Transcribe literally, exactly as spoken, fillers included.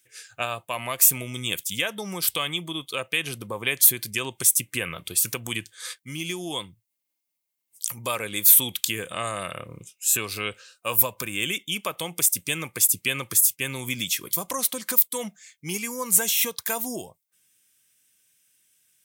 по максимуму нефти. Я думаю, что они будут, опять же, добавлять все это дело постепенно. То есть это будет миллион баррелей в сутки а, все же в апреле, и потом постепенно, постепенно, постепенно увеличивать. Вопрос только в том, миллион за счет кого?